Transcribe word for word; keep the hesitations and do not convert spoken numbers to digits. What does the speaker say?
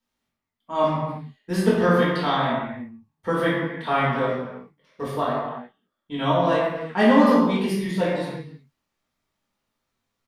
Um, this is the perfect time perfect time to reflect, you know? Like, I know it's a weak excuse, like, just